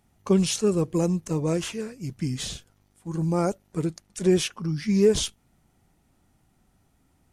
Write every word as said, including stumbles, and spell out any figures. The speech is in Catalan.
Consta de planta baixa i pis, format per tres crugies.